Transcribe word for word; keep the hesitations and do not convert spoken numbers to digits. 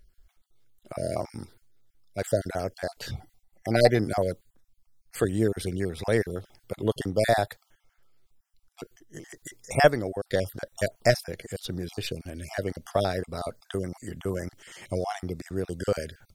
um, I found out that, and I didn't know it for years and years later, but looking back, having a work ethic as a musician and having a pride about doing what you're doing and wanting to be really good